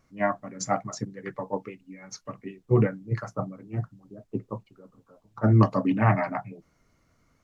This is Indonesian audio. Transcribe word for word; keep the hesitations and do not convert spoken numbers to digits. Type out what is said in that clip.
ya pada saat masih menjadi Tokopedia seperti itu, dan ini customer-nya kemudian TikTok juga bergabung, kan notabene anak-anak muda.